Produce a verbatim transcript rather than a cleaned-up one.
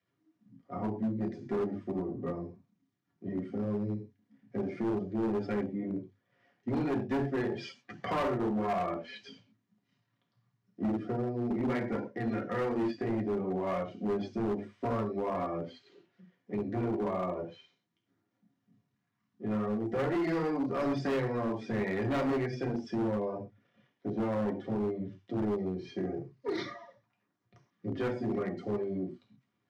I hope you get to thirty-four, bro. You feel me? And it feels good. It's like you, you in a different part of the wash. You feel me? You like the in the early stage of the wash, where it's still fun wash and good wash. You know, thirty year olds understand what I'm saying. It's not making sense to y'all, because y'all like twenty-three and shit. Justin's like twenty.